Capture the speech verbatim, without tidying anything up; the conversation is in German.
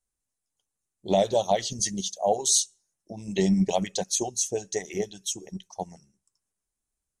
Leider reichen sie nicht aus, um dem Gravitationsfeld der Erde zu entkommen.